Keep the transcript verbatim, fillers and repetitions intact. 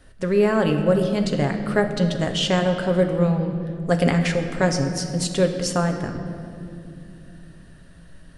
The reality of what he hinted at crept into that shadow-covered room like an actual presence and stood beside them.